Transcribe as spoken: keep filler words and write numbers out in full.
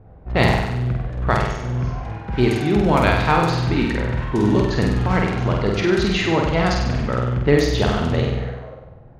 ten. Prices. If you want a house speaker who looks and parties like a Jersey Shore cast member, there's John Boehner.